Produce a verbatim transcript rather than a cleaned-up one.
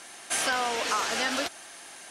So, uh, and then we